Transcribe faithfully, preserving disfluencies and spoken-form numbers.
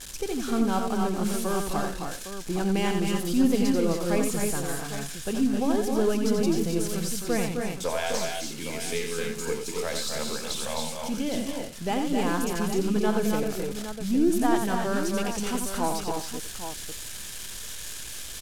getting hung up on the refer part. The young man was refusing to go to a crisis center, but he was willing to do things for Spring. So I asked him to do me a favor and put the crisis number in his phone. He did. Then he asked if he'd do him another favor. Use that number to make a test call.